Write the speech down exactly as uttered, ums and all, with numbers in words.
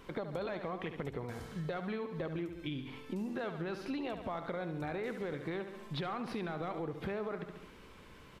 Bell ஐகானை click பண்ணிக்கோங்க. W W இ இந்த ரெஸ்லிங்கை பார்க்குற நிறைய பேருக்கு ஜான் சீனா தான் ஒரு ஃபேவரட்